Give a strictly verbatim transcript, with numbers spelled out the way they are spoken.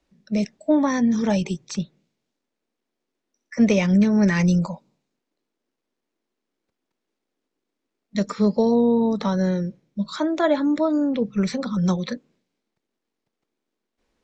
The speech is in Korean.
매콤한 후라이드 있지. 근데 양념은 아닌 거. 근데 그거 나는 막 한 달에 한 번도 별로 생각 안 나거든?